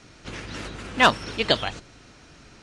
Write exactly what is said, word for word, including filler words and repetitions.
No, you go first.